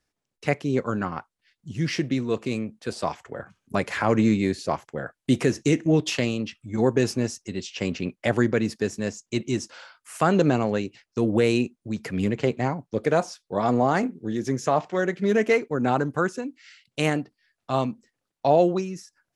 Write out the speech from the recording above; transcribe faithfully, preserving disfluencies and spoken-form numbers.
techie or not, you should be looking to software. Like, how do you use software? Because it will change your business. It is changing everybody's business. It is fundamentally the way we communicate now. Look at us. We're online. We're using software to communicate. We're not in person. And um, always